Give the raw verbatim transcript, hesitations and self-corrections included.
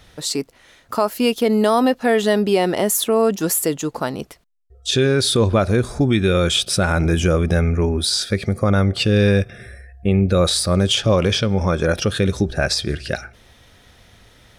باشید. کافیه که نام پرژن بی ام اس رو جستجو کنید. چه صحبت‌های خوبی داشت سحنده جاوید امروز. فکر می‌کنم که این داستان چالش مهاجرت رو خیلی خوب تصویر کرد.